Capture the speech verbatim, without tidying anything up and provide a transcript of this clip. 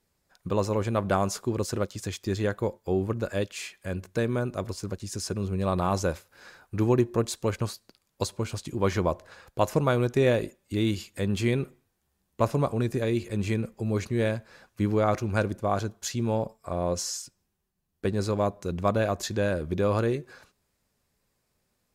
Byla založena v Dánsku v roce dva tisíce čtyři jako Over the Edge Entertainment a v roce dva tisíce sedm změnila název. Důvody, proč společnost, o společnosti uvažovat. Platforma Unity je jejich engine, platforma Unity a jejich engine umožňuje vývojářům her vytvářet přímo a penězovat dva dé a tři dé videohry.